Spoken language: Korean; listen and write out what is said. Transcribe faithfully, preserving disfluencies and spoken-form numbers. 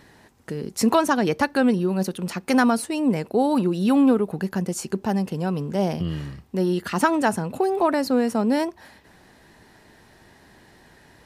그 증권사가 예탁금을 이용해서 좀 작게나마 수익 내고 요 이용료를 고객한테 지급하는 개념인데, 음. 근데 이 가상자산 코인 거래소에서는